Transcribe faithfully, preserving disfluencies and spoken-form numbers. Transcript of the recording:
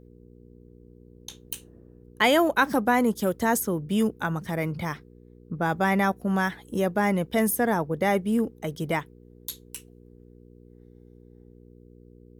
A yau aka bani kyauta sau biyu a makaranta, babana kuma ya bani fensira guda biyu a gida.